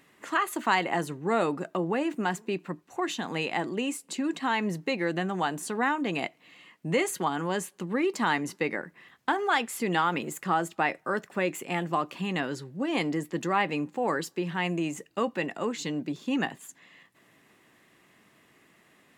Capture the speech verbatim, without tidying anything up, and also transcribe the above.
Classified as rogue, a wave must be proportionately at least two times bigger than the one surrounding it. This one was three times bigger. Unlike tsunamis caused by earthquakes and volcanoes, wind is the driving force behind these open ocean behemoths.